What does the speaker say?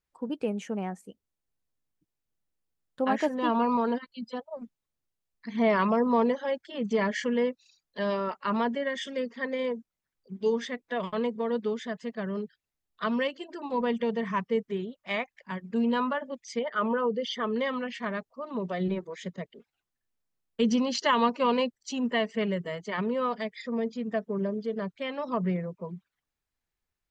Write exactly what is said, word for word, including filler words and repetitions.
খুবই টেনশনে আছি। তোমার কাছে আসলে কি আমার মনে হয় কি জানো, হ্যাঁ আমার মনে হয় কি যে আসলে আহ, আমাদের আসলে এখানে দোষ, একটা অনেক বড় দোষ আছে। কারণ আমরাই কিন্তু মোবাইলটা ওদের হাতে দেই, এক। আর দুই নাম্বার হচ্ছে আমরা ওদের সামনে আমরা সারাক্ষণ মোবাইল নিয়ে বসে থাকি। এই জিনিসটা আমাকে অনেক চিন্তায় ফেলে দেয়, যে আমিও এক সময় চিন্তা করলাম যে না, কেন হবে এরকম।